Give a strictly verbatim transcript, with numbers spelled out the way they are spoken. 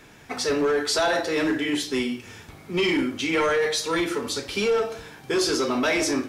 And we're excited to introduce the new G R X three from Sakia. This is an amazing